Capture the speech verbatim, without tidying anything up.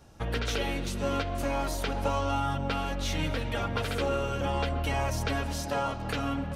I could change the past with all I'm achieving. Got my foot on gas, never stop competing.